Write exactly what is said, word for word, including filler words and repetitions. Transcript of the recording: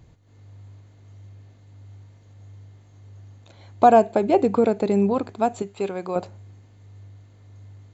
парад победы город оренбург двадцать первый год